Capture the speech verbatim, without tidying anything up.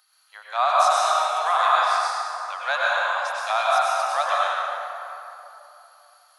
Your godson will rise, the red one is the godson's brother.